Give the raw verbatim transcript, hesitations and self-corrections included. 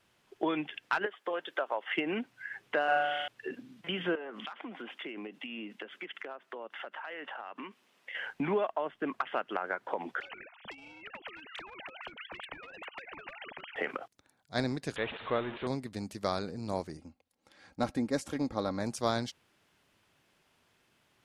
Und alles deutet darauf hin, dass diese Waffensysteme, die das Giftgas dort verteilt haben, nur aus dem Assad-Lager kommen können. Eine Mitte-Rechts-Koalition gewinnt die Wahl in Norwegen. Nach den gestrigen Parlamentswahlen